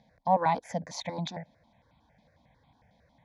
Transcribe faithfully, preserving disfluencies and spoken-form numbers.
"All right," said the stranger.